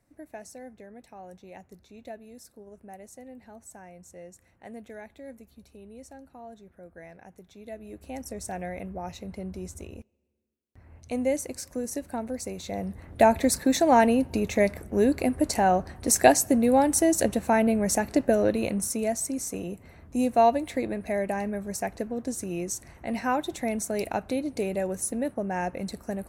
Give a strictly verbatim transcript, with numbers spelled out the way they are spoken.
Professor of Dermatology at the G W School of Medicine and Health Sciences, and the Director of the Cutaneous Oncology Program at the G W Cancer Center in Washington, D C In this exclusive conversation, Doctors Khushalani, Dietrich, Luke, and Patel discuss the nuances of defining resectability in C S C C, the evolving treatment paradigm of resectable disease, and how to translate updated data with cemiplimab into clinical